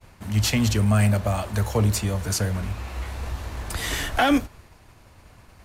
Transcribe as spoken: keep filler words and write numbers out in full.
you changed your mind about the quality of the ceremony? Um.